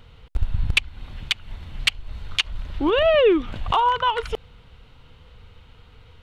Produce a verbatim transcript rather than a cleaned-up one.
Woo! Oh, that was